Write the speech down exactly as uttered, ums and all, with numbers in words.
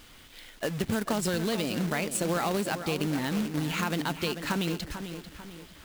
the protocols are living, right? So we're always updating them. We have an update coming to